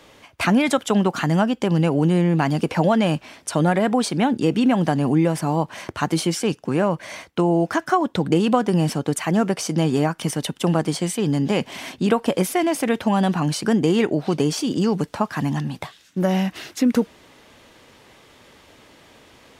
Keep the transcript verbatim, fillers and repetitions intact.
당일 접종도 가능하기 때문에 오늘 만약에 병원에 전화를 해보시면 예비 명단에 올려서 받으실 수 있고요. 또 카카오톡, 네이버 등에서도 자녀 백신을 예약해서 접종받으실 수 있는데 이렇게 에스엔에스를 통하는 방식은 내일 오후 네 시 이후부터 가능합니다. 네, 지금 독